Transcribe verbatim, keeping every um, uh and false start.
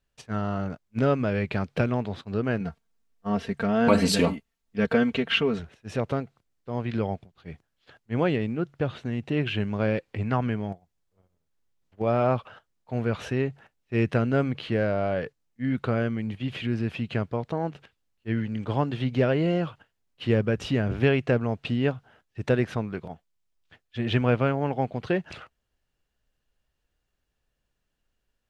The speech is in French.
c'est un homme avec un talent dans son domaine. Hein, c'est quand Ouais, même, c'est il a, sûr. il a quand même quelque chose. C'est certain que tu as envie de le rencontrer. Mais moi, il y a une autre personnalité que j'aimerais énormément voir, converser. C'est un homme qui a eu quand même une vie philosophique importante, qui a eu une grande vie guerrière, qui a bâti un véritable empire. C'est Alexandre le Grand. J'ai- J'aimerais vraiment le rencontrer.